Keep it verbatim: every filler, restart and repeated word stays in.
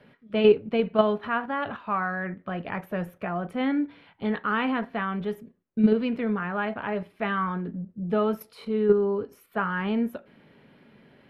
they they both have that hard like exoskeleton, and I have found, just moving through my life, I've found those two signs